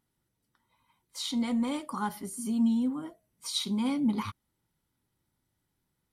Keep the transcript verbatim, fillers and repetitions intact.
Tecnam akk ɣef zzin-iw, tecnam lḥeqq.